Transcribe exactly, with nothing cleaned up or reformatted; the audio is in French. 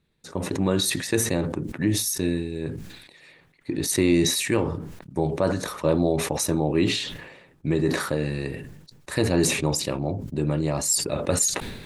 Parce qu'en fait, moi, le succès, c'est un peu plus, euh, que- c'est sûr, bon, pas d'être vraiment forcément riche, mais d'être euh, très à l'aise financièrement, de manière à, se- à pas se